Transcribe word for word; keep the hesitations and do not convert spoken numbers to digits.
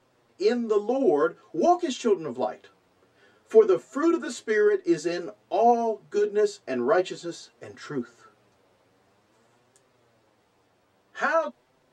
in the Lord, walk as children of light. For the fruit of the Spirit is in all goodness and righteousness and truth. How